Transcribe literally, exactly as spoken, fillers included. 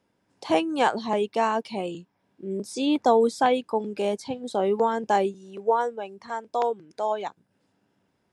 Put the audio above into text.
聽日係假期，唔知道西貢嘅清水灣第二灣泳灘多唔多人？